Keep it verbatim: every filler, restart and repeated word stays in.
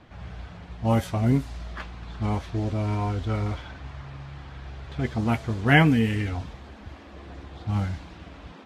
iPhone, so I thought I'd uh, take a lap around the eel. So